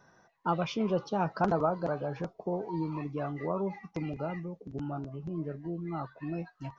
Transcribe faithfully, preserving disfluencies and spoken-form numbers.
Abashinjacyaha kandi bagaragaje ko uyu muryango wari ufite umugambi wo kugumana uruhinja rw'umwaka umwe nyakwigendera